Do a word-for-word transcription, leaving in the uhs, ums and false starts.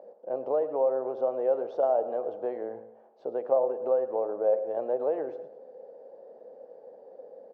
And Gladewater was on the other side, and it was bigger, so they called it Gladewater back then. They later